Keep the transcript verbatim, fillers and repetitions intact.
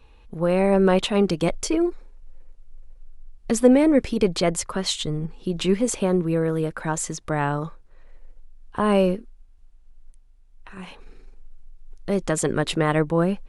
Where am I trying to get to? As the man repeated Jed's question, he drew his hand wearily across his brow. I... I... It doesn't much matter, boy.